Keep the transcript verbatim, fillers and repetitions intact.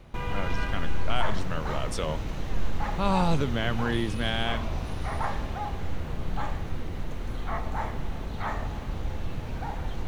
I was kind of, I just remember that. So, ah, the memories, man.